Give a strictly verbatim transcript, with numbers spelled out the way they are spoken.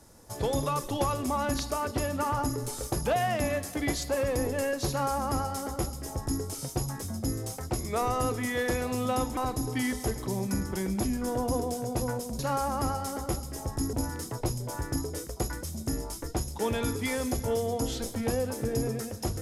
Toda tu alma está llena de tristeza. Nadie en la vida a ti te comprendió. Con el tiempo se pierde